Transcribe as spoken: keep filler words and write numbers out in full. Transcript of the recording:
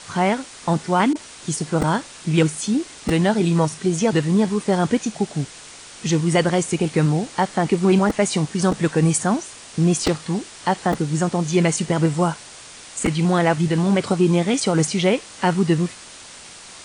frère, Antoine, qui se fera, lui aussi, l'honneur et l'immense plaisir de venir vous faire un petit coucou. Je vous adresse ces quelques mots afin que vous et moi fassions plus ample connaissance, mais surtout, afin que vous entendiez ma superbe voix. C'est du moins l'avis de mon maître vénéré sur le sujet, à vous de vous